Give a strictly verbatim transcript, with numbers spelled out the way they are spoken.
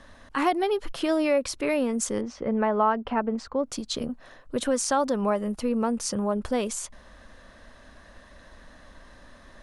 I had many peculiar experiences in my log cabin school teaching, which was seldom more than three months in one place.